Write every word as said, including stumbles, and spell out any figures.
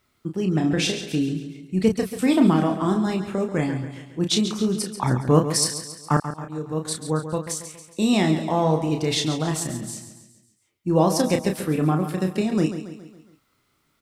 monthly membership fee, you get the Freedom Model online program, which includes our books, our audiobooks, workbooks, and all the additional lessons. You also get the Freedom Model for the family